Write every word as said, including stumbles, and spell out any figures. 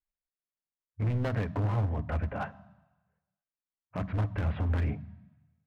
みんなでご飯を食べた。集まって遊んだり、